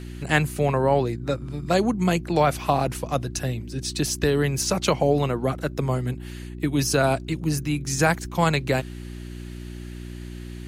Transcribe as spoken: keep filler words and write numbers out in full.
and Fornaroli, they would make life hard for other teams. It's just they're in such a hole and a rut at the moment. It was uh, it was the exact kind of game.